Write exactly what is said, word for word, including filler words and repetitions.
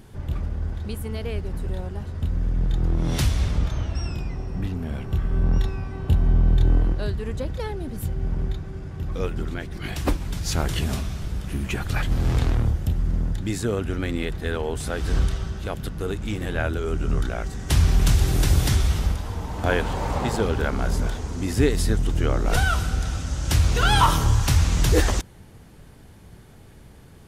Bizi nereye götürüyorlar? Bilmiyorum. Öldürecekler mi bizi? Öldürmek mi? Sakin ol. Duyacaklar. Bizi öldürme niyetleri olsaydı yaptıkları iğnelerle öldürürlerdi. Hayır, bizi öldüremezler. Bizi esir tutuyorlar.